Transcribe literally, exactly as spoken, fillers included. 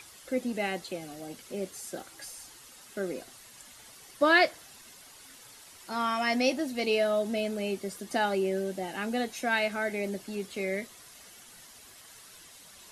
pretty bad channel. Like, it sucks. For real. But, um, I made this video mainly just to tell you that I'm gonna try harder in the future